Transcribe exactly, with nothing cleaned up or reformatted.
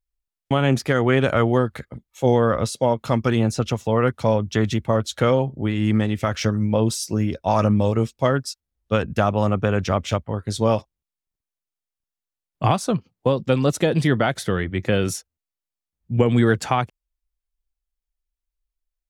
My name's Garrett Wade. I work for a small company in Central Florida called J G Parts Co. We manufacture mostly automotive parts, but dabble in a bit of job shop work as well. Awesome. Well, then let's get into your backstory, because when we were talking